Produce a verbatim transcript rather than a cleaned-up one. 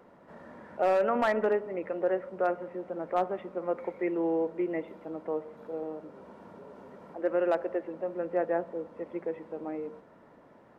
Uh, nu mai îmi doresc nimic, îmi doresc doar să fiu sănătoasă și să văd copilul bine și sănătos. Că adevărul la câte se întâmplă în ziua de astăzi, ți-e frică și să mai